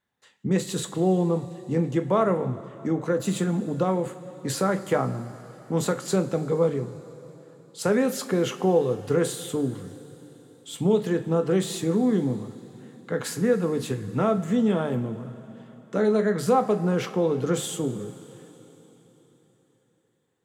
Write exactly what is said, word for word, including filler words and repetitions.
Вместе с клоуном Янгибаровым и укротителем удавов Исаакяном он с акцентом говорил: «Советская школа дрессуры смотрит на дрессируемого как следователь на обвиняемого, тогда как западная школа дрессуры